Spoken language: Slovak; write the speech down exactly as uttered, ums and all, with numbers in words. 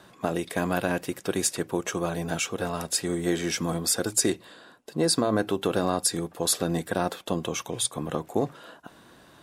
Milí kamaráti, ktorí ste počúvali našu reláciu Ježiš v mojom srdci, dnes máme túto reláciu posledný krát v tomto školskom roku